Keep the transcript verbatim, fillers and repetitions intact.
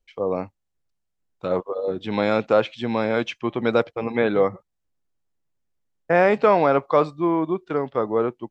te falar. Tava de manhã, tá, acho que de manhã, tipo, eu tô me adaptando melhor. É, então, era por causa do, do trampo. Agora eu tô